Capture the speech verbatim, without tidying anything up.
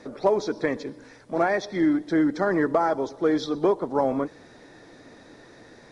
Close attention. I want to ask you to turn your Bibles, please, to the book of Romans.